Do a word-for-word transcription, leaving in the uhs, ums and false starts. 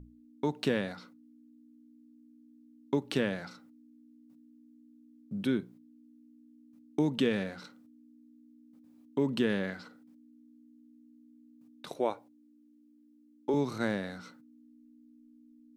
Au Caire. Au Caire. deux. Au Guerre. Au Guerre. trois. Horaire.